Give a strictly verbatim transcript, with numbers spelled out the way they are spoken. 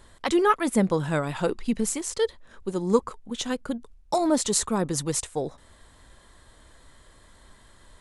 I do not resemble her, I hope, he persisted, with a look which I could almost describe as wistful.